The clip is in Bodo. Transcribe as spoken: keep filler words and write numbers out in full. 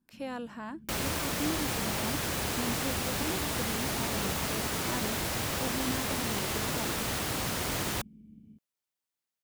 ख्यालहा बेसादनि रुजुनायाव मोनसे गोबां गोदै थावनायफोर आरो गहेना बाहायनायफोर दं।